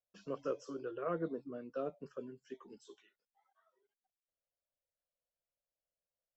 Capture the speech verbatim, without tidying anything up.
noch dazu in der Lage, mit meinen Daten vernünftig umzugehen.